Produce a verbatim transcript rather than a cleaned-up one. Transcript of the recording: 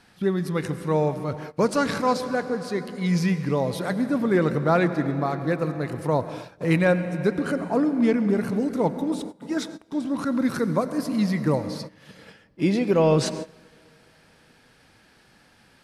Twee mense my gevra, wat is daai grasplek? Wat sê ek, easy grass. So ek weet nie of hulle hulle gebel het toe nie, maar ek weet hulle het my gevra. En um, dit begin al hoe meer en meer gewild raak. Kom ons, eers, kom ons begin by die begin. Wat is easy grass? Easy grass